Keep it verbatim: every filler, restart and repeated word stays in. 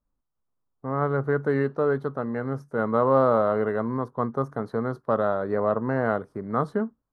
Órale, fíjate, yo ahorita de hecho también este, andaba agregando unas cuantas canciones para llevarme al gimnasio.